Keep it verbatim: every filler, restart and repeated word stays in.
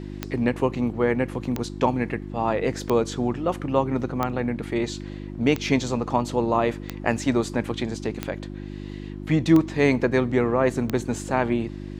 in networking, where networking was dominated by experts who would love to log into the command line interface, make changes on the console live, and see those network changes take effect. We do think that there will be a rise in business savvy